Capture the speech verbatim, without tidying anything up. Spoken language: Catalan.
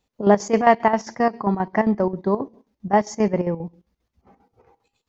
La seva tasca com a cantautor va ser breu.